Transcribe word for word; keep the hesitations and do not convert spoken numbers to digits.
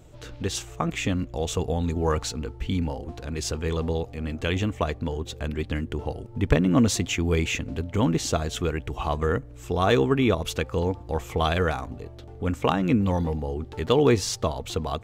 This function also only works in the P mode and is available in intelligent flight modes and return to home. Depending on the situation, the drone decides whether to hover, fly over the obstacle, or fly around it. When flying in normal mode, it always stops about